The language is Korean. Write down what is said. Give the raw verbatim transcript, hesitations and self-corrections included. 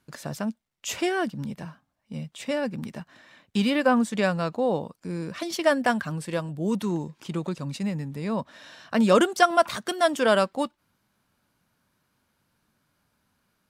사상 최악입니다. 예, 최악입니다. 일일 강수량하고 그 한 시간당 강수량 모두 기록을 경신했는데요. 아니 여름장마 다 끝난 줄 알았고